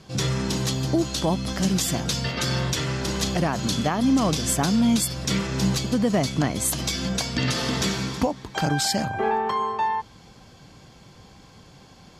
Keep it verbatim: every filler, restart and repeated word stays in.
U Pop karuselu. Radnim danima od osamnaest do devetnaest. Pop karuselu.